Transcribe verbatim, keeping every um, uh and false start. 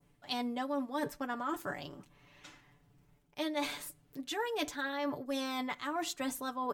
and no one wants what I'm offering. And during a time when our stress level